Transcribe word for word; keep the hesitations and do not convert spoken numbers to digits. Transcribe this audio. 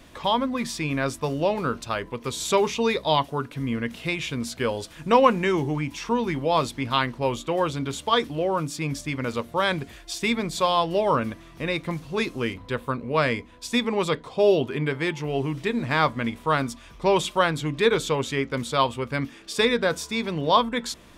Commonly seen as the loner type with the socially awkward communication skills. No one knew who he truly was behind closed doors, and despite Lauren seeing Stephen as a friend, Stephen saw Lauren in a completely different way. Stephen was a cold individual who didn't have many friends. Close friends who did associate themselves with him stated that Stephen loved ex-